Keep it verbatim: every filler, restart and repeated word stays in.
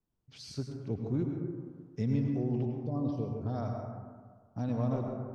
sık dokuyup emin olduktan sonra ha hani bana